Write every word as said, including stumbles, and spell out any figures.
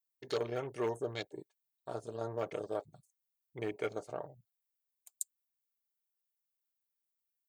Oedolion Bro Fy Mebyd a ddylanwadodd arnaf, nid yr athrawon.